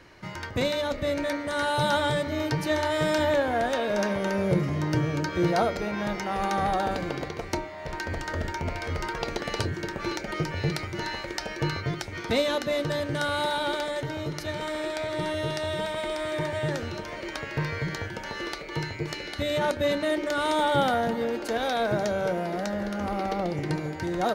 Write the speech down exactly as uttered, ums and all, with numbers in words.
पिया बिन नारी चैन, पिया बिन नारी, पिया बिन नारी चैन, पिया बिन नारी चैन, पिया